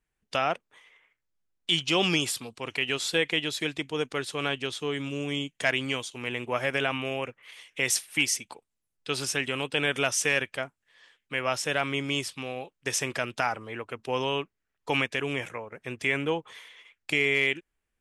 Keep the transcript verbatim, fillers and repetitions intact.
Tar, y yo mismo, porque yo sé que yo soy el tipo de persona, yo soy muy cariñoso, mi lenguaje del amor es físico. Entonces, el yo no tenerla cerca me va a hacer a mí mismo desencantarme y lo que puedo cometer un error. Entiendo que